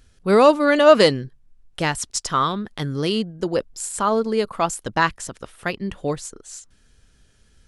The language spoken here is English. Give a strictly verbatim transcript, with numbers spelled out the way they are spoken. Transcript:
"We're over an oven," gasped Tom, and laid the whip solidly across the backs of the frightened horses.